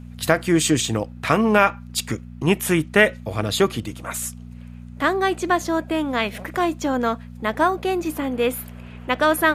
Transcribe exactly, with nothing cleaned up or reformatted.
北九州市の旦過地区についてお話を聞いていきます。旦過市場商店街副会長の中尾健二さんです。中尾さん、